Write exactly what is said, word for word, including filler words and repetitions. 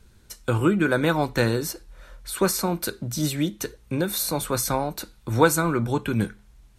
Rue de la Mérantaise, soixante-dix-huit, neuf cent soixante Voisins-le-Bretonneux